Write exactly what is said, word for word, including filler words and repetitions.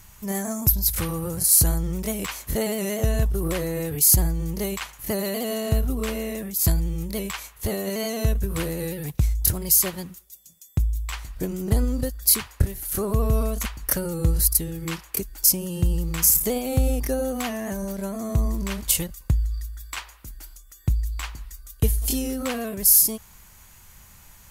Announcements for Sunday, February, Sunday, February, Sunday, February twenty-seventh. Remember to pray for the Costa Rica team as they go out on the trip. If you are a singer